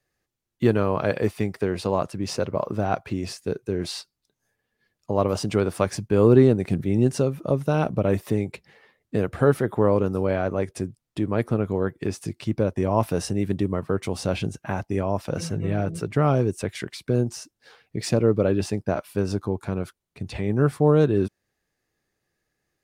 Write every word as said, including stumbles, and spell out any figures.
you know, I, I think there's a lot to be said about that piece, that there's a lot of us enjoy the flexibility and the convenience of, of that. But I think in a perfect world, and the way I like to do my clinical work is to keep it at the office and even do my virtual sessions at the office. Mm-hmm. And yeah, it's a drive, it's extra expense, et cetera. But I just think that physical kind of container for it is